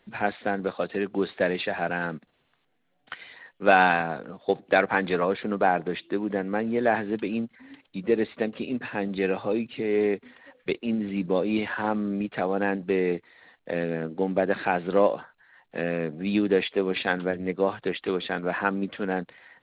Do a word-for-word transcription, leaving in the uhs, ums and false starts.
هستن به خاطر گسترش حرم و خب در پنجره هاشون رو برداشته بودن. من یه لحظه به این ایده رسیدم که این پنجره هایی که به این زیبایی هم میتوانند به گنبد خضرا ویو داشته باشن و نگاه داشته باشن و هم میتونن